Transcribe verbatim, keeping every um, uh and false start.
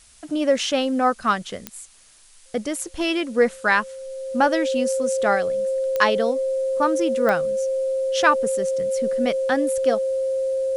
have neither shame nor conscience. A dissipated riffraff, mother's useless darlings, idle, clumsy drones, shop assistants who commit unskillful